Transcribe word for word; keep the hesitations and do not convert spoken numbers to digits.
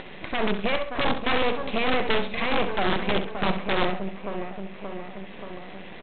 Qualitätskontrolle käme durch keine Qualitätskontrolle.